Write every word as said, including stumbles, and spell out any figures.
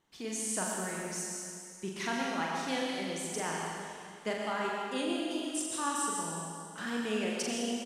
his sufferings, becoming like him in his death, that by any means possible I may attain